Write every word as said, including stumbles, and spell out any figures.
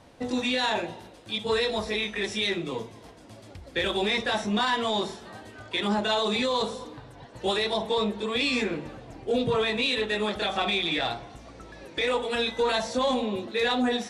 Estudiar y podemos seguir creciendo, pero con estas manos que nos ha dado Dios podemos construir un porvenir de nuestra familia. Pero con el corazón le damos el